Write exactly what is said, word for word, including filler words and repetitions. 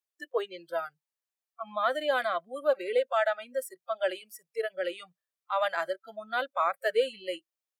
போய் நின்றான். அம்மாதிரியான அபூர்வ வேலைப்பாடமைந்த சிற்பங்களையும் சித்திரங்களையும் அவன் அதற்கு முன்னால் பார்த்ததே இல்லை.